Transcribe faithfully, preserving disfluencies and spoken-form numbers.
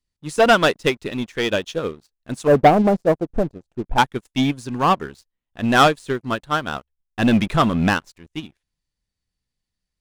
You said I might take to any trade I chose, and so I bound myself apprentice to a pack of thieves and robbers, and now I've served my time out, and am become a master thief."